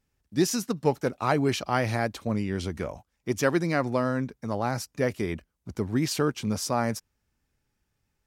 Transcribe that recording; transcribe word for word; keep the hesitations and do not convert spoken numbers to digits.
This is the book that I wish I had twenty years ago. It's everything I've learned in the last decade with the research and the science.